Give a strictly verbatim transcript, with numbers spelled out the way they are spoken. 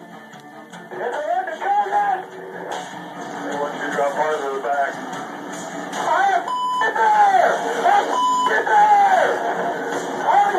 They want you to drop farther to the back. I am there! I'm there!